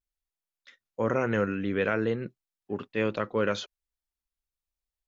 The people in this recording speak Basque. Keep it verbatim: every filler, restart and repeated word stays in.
Horra neoliberalen urteotako erasoa.